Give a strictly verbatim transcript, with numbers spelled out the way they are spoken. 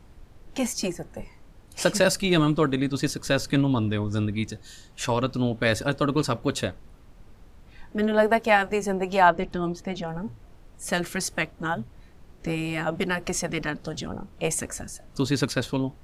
किस चीज़ उत्ते? सक्सैस की है मैम तुहाडे लई? तुसीं सक्सैस किहनूं मंनदे हो जिंदगी च? शोहरत नूं, पैसे? अज तुहाडे कोल सब कुछ है। मैनूं लगदा कि आपदी जिंदगी आपदे टर्म्स ते जाना, सैल्फ रिस्पैक्ट नाल ते बिना किसी दे डर तो जाना, ये सक्सैस है। तुसीं सक्सैसफुल हो?